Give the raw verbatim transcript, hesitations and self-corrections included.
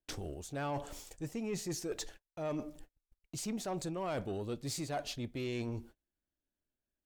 tools. Now, the thing is, is that um, it seems undeniable that this is actually being